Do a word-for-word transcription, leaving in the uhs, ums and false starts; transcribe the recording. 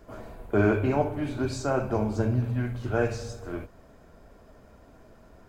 Euh, et en plus de ça, dans un milieu qui reste